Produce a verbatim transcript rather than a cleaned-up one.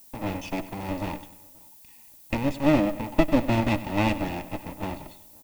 and safe from result. In this way, you can quickly build up a library of different